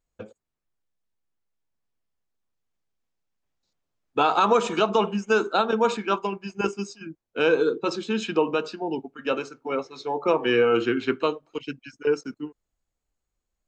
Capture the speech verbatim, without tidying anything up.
Bah, ah, moi, je suis grave dans le business. Ah, mais moi, je suis grave dans le business aussi. Euh, parce que je, sais, je suis dans le bâtiment, donc on peut garder cette conversation encore, mais euh, j'ai, j'ai plein de projets de business et tout.